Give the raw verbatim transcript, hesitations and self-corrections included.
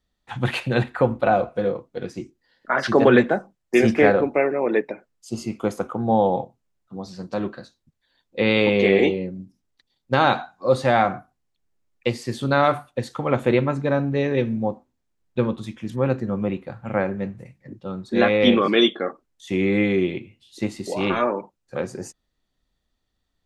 porque no la he comprado, pero, pero sí. Ah, es Sí, con también. boleta. Tienes Sí, que claro. comprar una boleta. Sí, sí, cuesta como, como sesenta lucas. Ok. Eh, nada, o sea, es, es una, es como la feria más grande de, mo- de motociclismo de Latinoamérica, realmente. Entonces, Latinoamérica. sí, sí, sí, sí. Wow. ¿Sabes?